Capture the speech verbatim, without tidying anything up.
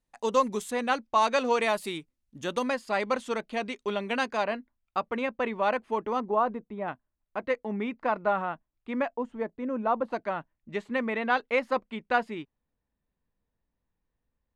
ਉਦੋਂ ਗੁੱਸੇ ਨਾਲ ਪਾਗਲ ਹੋ ਰਿਹਾ ਸੀ ਜਦੋਂ ਮੈਂ ਸਾਈਬਰ ਸੁਰੱਖਿਆ ਦੀ ਉਲੰਘਣਾ ਕਾਰਨ ਆਪਣੀਆਂ ਪਰਿਵਾਰਕ ਫੋਟੋਆਂ ਗੁਆ ਦਿੱਤੀਆਂ ਅਤੇ ਉਮੀਦ ਕਰਦਾ ਹਾਂ ਕਿ ਮੈਂ ਉਸ ਵਿਅਕਤੀ ਨੂੰ ਲੱਭ ਸਕਾਂ ਜਿਸ ਨੇ ਮੇਰੇ ਨਾਲ ਇਹ ਸਭ ਕੀਤਾ ਸੀ।